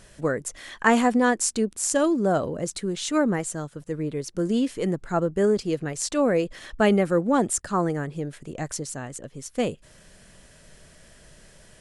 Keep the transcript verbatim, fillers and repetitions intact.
Words. I have not stooped so low as to assure myself of the reader's belief in the probability of my story by never once calling on him for the exercise of his faith.